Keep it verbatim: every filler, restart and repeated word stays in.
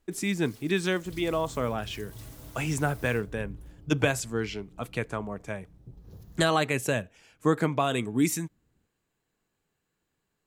Good season. He deserved to be an all-star last year. But he's not better than the best version of Ketel Marte. Now, like I said, if we're combining recent